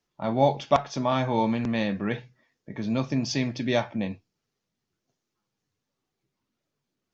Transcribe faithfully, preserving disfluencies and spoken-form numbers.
I walked back to my home in Maybury because nothing seemed to be happening.